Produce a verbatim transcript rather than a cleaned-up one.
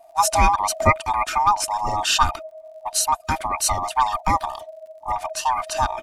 This time it was gripped by a tremendously lean shed, which Smith decorated said was really a balcony, or of a tier of ten.